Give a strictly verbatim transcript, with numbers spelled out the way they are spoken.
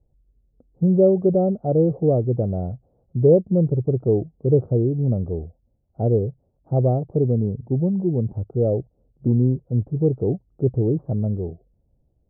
हिन्जाव गोदान आरो हौवा गोदाना बेद मोन्थोरफोरखौ रोखायै बुंनांगौ आरो हाबा फोरबोनि गुबुन गुबुन थाखोआव बिनि ओंथिफोरखौ गोथौयै साननांगौ।